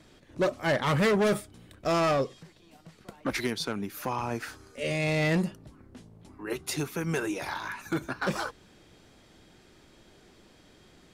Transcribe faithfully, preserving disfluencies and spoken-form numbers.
Look, all right, I'm here with uh, Metro Game seventy-five and Rick Too Familiar.